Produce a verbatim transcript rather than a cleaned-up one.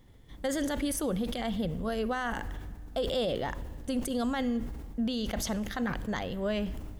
แล้วฉันจะพิสูจน์ให้แกเห็นเว้ยว่าไอเอกอะจริงๆแล้วมันดีกับฉันขนาดไหนเว้ย